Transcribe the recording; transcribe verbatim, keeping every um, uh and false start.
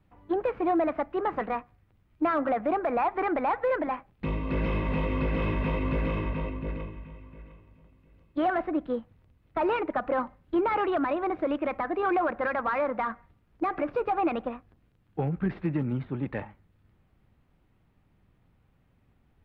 இந்த சிலுவை மேல சத்தியமா சொல்றேன், நான் உங்களை விரும்பல விரும்பல விரும்பல. ஏன் வசதிக்கு கல்யாணத்துக்கு அப்புறம் இன்னாருடைய மனைவன்னு சொல்லிக்கிற தகுதியுள்ள ஒருத்தரோட வாழறதா நான் பிரஸ்டீஜாவே நினைக்கிறேன். உன் பிரஸ்டீஜ நீ சொல்லிட்ட.